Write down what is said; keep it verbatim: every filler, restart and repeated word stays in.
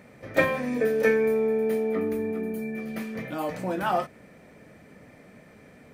Now I'll point out